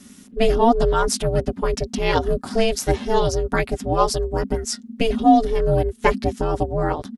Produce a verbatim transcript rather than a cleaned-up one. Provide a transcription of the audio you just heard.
Behold the monster with the pointed tail, who cleaves the hills and breaketh walls and weapons. Behold him who infecteth all the world.